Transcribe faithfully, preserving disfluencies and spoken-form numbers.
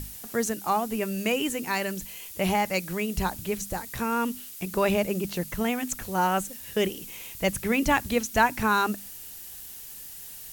offers and all the amazing items they have at green top gifts dot com, and go ahead and get your Clarence Claus hoodie. That's green top gifts dot com.